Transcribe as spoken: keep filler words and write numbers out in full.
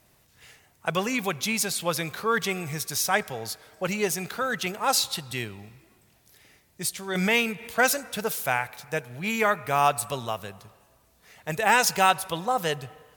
I believe what Jesus was encouraging his disciples, what he is encouraging us to do, is to remain present to the fact that we are God's beloved. And as God's beloved,